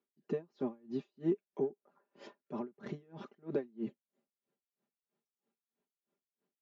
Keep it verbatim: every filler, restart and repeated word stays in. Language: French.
Le presbytère sera édifié au par le prieur Claude Allier.